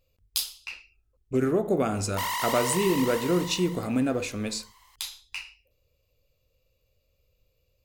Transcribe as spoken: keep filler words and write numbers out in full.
Buri rw'okubanza abazaire nibagira orukiiko hamwe n'abashomesa.